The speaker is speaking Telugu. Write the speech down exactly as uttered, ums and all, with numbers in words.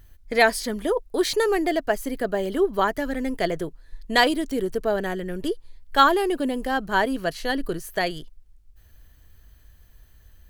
రాష్ట్రంలో ఉష్ణమండల పసిరిక బయలు వాతావరణం కలదు, నైరుతి రుతుపవనాల నుండి కాలానుగుణంగా భారీ వర్షాలు కురుస్తాయి.